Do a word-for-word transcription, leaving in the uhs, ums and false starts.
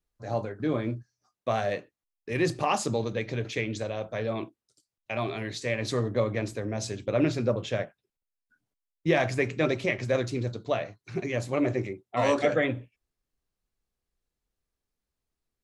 the hell they're doing, but it is possible that they could have changed that up. I don't, I don't understand. I sort of go against their message, but I'm just gonna double check. Yeah, because they no, they can't because the other teams have to play. Yes, what am I thinking? All oh, right, okay. My brain.